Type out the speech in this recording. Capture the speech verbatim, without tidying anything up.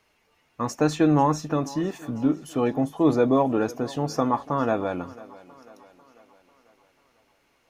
Un stationnement incitatif de serait construit aux abords de la station Saint-Martin à Laval.